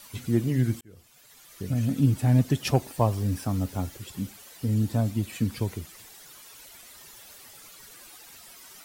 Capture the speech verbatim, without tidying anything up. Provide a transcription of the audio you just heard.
ilişkilerini yürütüyor. Yani internette çok fazla insanla tartıştım. Benim internet geçmişim çok eski.